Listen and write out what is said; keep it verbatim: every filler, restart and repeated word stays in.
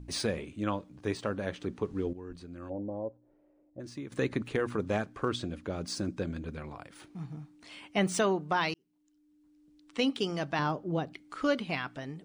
say, you know, they start to actually put real words in their own mouth and see if they could care for that person if God sent them into their life. Mm-hmm. And so by thinking about what could happen,